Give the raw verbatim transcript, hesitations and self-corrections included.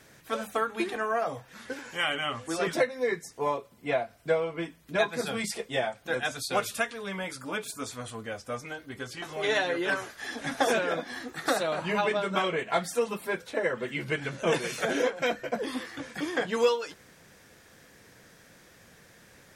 For the third week in a row. Yeah, I know. We so like technically it's... Well, yeah. No, it would be... No, because we... Yeah. Episode. Which technically makes Glitch the special guest, doesn't it? Because he's the one... Yeah, yeah. so, so you've been demoted. That? I'm still the fifth chair, but you've been demoted. You will...